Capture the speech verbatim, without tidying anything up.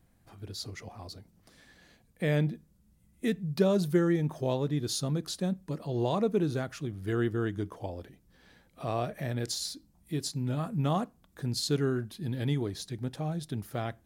of it as social housing. And it does vary in quality to some extent, but a lot of it is actually very, very good quality. Uh, and it's it's not not considered in any way stigmatized. In fact,